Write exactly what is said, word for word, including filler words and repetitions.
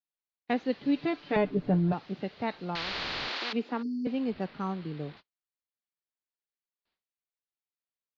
As the Twitter thread is a lo- is a tad long, we'll be summarizing his account below.